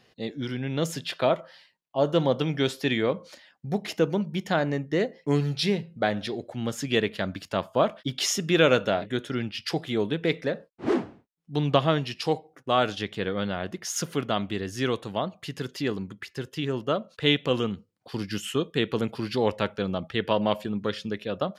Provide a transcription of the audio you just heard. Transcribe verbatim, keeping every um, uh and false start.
e, ürünü nasıl çıkar adım adım gösteriyor. Bu kitabın bir tane de önce bence okunması gereken bir kitap var. İkisi bir arada götürünce çok iyi oluyor. Bekle. Bunu daha önce çoklarca kere önerdik. Sıfırdan bire, Zero to One. Peter Thiel'in. Bu Peter Thiel da PayPal'ın kurucusu. PayPal'ın kurucu ortaklarından. PayPal mafyanın başındaki adam.